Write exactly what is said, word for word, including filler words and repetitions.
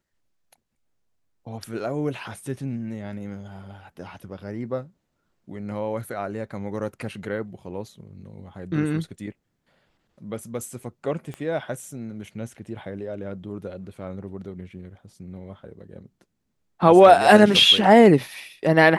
هو في الاول حسيت ان يعني هت- هتبقى غريبه، وان هو وافق عليها كمجرد كاش جراب وخلاص، وانه هيدوله فلوس امم. كتير. بس بس فكرت فيها، حاسس ان مش ناس كتير هيليق عليها الدور ده قد فعلا روبرت داوني جونيور. حاسس ان هو هيبقى جامد، حاسس هو هيليق عليه انا مش الشخصيه. عارف، انا انا